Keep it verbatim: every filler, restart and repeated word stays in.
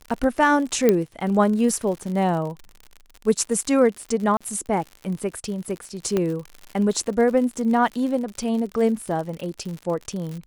A profound truth, and one useful to know, which the Stuarts did not suspect in sixteen sixty-two, and which the Bourbons did not even obtain a glimpse of in eighteen fourteen.